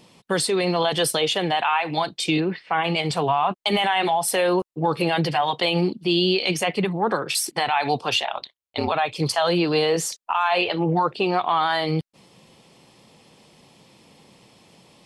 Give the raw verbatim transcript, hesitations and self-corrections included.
pursuing the legislation that I want to sign into law. And then I am also working on developing the executive orders that I will push out. And what I can tell you is I am working on